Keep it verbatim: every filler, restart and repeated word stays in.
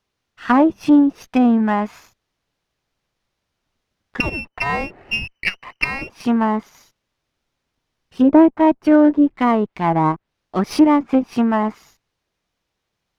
配信しています。繰り返します。日高町議会からお知らせします。